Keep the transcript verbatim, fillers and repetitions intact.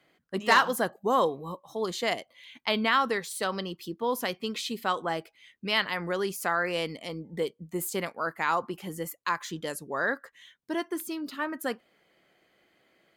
Like yeah. that was like, whoa, whoa, holy shit. And now there's so many people. So I think she felt like, man, I'm really sorry and and that this didn't work out because this actually does work. But at the same time, it's like,